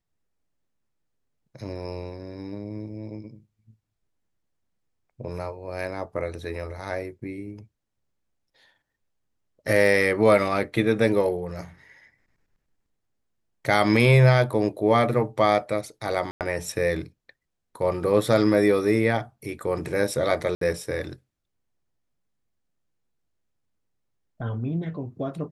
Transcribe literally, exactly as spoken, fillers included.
Mm, una buena para el señor Javi. Eh, bueno, aquí te tengo una. Camina con cuatro patas al amanecer, con dos al mediodía y con tres al atardecer. Camina con cuatro